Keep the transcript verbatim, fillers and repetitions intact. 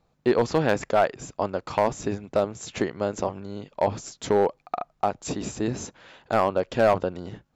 It also has guides on the cause, symptoms, treatments of knee osteoarthritis and on the care of the knee.